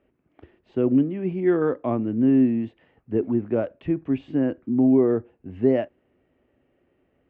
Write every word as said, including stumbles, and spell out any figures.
So when you hear on the news that we've got two percent more vets